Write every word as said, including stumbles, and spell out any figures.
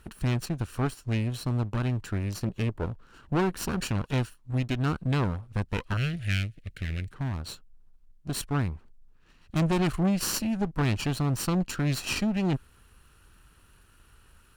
But fancy the first leaves on the budding trees in April were exceptional if we did not know that they all have a common cause, the spring, and that if we see the branches on some trees shooting